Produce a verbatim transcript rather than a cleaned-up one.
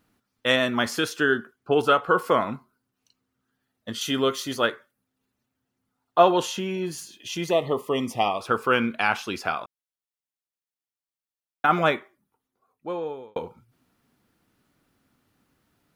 And my sister pulls up her phone and she looks, she's like, oh, well, she's, she's at her friend's house, her friend Ashley's house. I'm like, whoa, whoa, whoa.